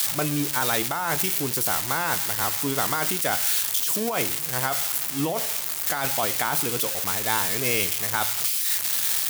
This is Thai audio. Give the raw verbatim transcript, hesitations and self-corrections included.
มันมีอะไรบ้างที่คุณจะสามารถนะครับคุณสามารถที่จะช่วยนะครับลดการปล่อยก๊าซเรือนกระจกออกมาได้นั่นเองนะครับ